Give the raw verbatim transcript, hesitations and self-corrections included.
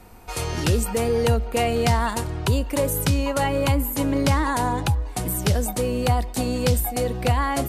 Есть далекая и красивая земля, звезды яркие сверкают